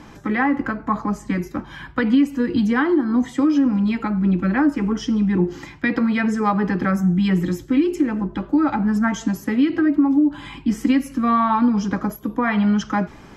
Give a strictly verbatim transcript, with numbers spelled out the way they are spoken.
Распыляет и как пахло средство. По действию идеально, но все же мне как бы не понравилось, я больше не беру. Поэтому я взяла в этот раз без распылителя. Вот такое однозначно советовать могу. И средство, ну уже так отступая немножко от